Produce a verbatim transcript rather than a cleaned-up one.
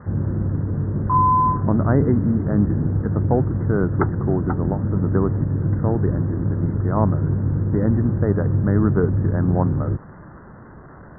On I A E engines, if a fault occurs which causes a loss of ability to control the engines in E C R mode, the engine fadex may revert to M one mode.